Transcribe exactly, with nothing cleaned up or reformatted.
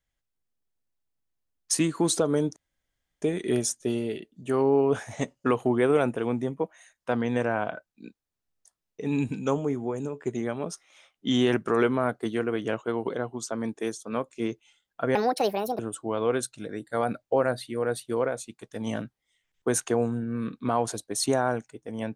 Sí, justamente, este, yo lo jugué durante algún tiempo, también era n no muy bueno, que digamos, y el problema que yo le veía al juego era justamente esto, ¿no? Que había mucha diferencia entre los jugadores que le dedicaban horas y horas y horas, y que tenían, pues, que un mouse especial, que tenían